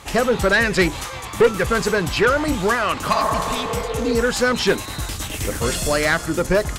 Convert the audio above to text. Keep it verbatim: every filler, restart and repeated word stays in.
Kevin Fidanzi, big defensive end Jeremy Brown caught the interception. The first play after the pick,